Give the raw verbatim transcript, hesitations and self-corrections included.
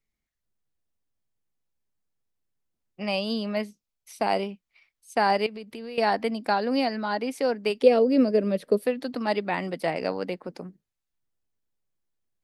नहीं, मैं सारे सारे बीती हुई यादें निकालूंगी अलमारी से और देके आऊंगी मगरमच्छ को, फिर तो तुम्हारी बैंड बजाएगा वो, देखो तुम।